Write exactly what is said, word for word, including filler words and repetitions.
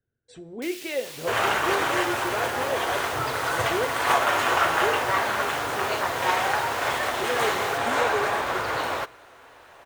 This weekend.